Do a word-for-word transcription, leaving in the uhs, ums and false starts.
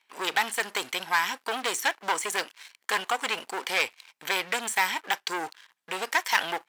Ủy ban nhân dân tỉnh Thanh Hóa cũng đề xuất Bộ Xây dựng cần có quy định cụ thể về đơn giá đặc thù đối với các hạng mục